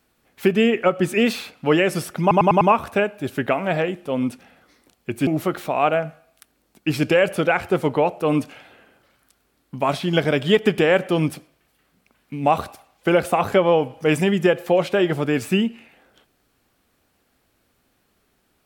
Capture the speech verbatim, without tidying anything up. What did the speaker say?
für dich etwas ist, was Jesus gemacht hat in der Vergangenheit und jetzt ist er aufgefahren, ist er der zur Rechten von Gott und wahrscheinlich regiert er dort und macht vielleicht Sachen, die, ich weiß nicht, wie die Vorstellungen von dir sind.